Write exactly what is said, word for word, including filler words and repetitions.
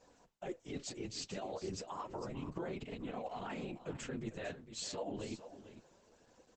it's it's still it's operating great, and you know I attribute that solely